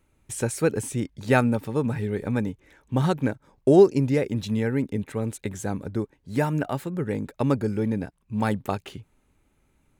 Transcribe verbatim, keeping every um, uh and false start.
ꯁꯥꯁꯋꯠ ꯑꯁꯤ ꯌꯥꯝꯅ ꯐꯕ ꯃꯍꯩꯔꯣꯏ ꯑꯃꯅꯤ꯫ ꯃꯍꯥꯛꯅ all India engineering entrance exam ꯑꯗꯨ ꯌꯥꯝꯅ ꯑꯐꯕ ꯔꯦꯡꯛ ꯑꯃꯒ ꯂꯣꯏꯅꯅ ꯃꯥꯏ ꯄꯥꯛꯈꯤ꯫